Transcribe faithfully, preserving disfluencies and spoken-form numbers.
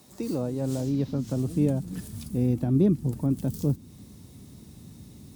estilo, allá en la Villa Santa Lucía eh, también, pues cuántas cosas.